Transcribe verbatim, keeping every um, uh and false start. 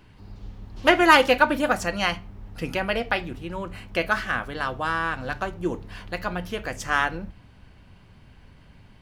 ไม่เป็นไรแกก็ไปเที่ยวกับฉันไงถึงแกไม่ได้ไปอยู่ที่นู่นแกก็หาเวลาว่างแล้วก็หยุดแล้วก็มาเที่ยวกับฉัน